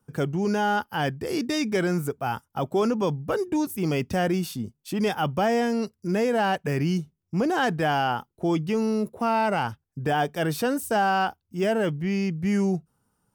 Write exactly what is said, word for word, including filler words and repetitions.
Kaduna a daidai garin Zuba akwai wani babban dutse mai tarihi shine a bayan Naira ɗari muna da kogin Kwara da a ƙarshensa ya rabu biyu.